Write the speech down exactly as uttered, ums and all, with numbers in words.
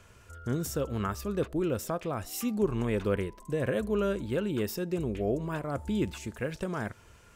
Însă un astfel de pui lăsat la sigur nu e dorit. De regulă, el iese din ou mai rapid și crește mai rapid.